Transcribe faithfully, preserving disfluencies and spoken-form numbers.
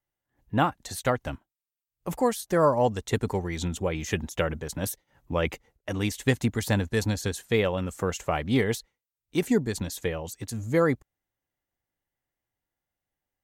not to start them. Of course, there are all the typical reasons why you shouldn't start a business, like at least fifty percent of businesses fail in the first five years. If your business fails, it's very